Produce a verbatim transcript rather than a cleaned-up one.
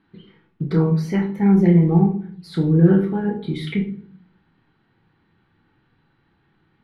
dont certains éléments sont l'œuvre du sculpteur.